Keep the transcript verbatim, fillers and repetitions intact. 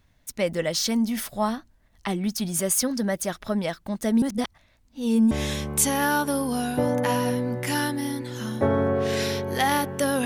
Aspect de la chaîne du froid à l'utilisation de matières premières contaminées. Tell the world I'm coming home. Let the